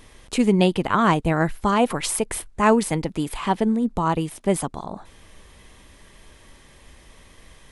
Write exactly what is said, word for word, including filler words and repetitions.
To the naked eye, there are five or six thousand of these heavenly bodies visible.